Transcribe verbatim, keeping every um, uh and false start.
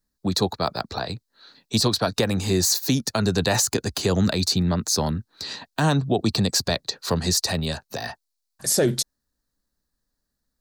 we talk about that play. He talks about getting his feet under the desk at the kiln eighteen months on, and what we can expect from his tenure there. So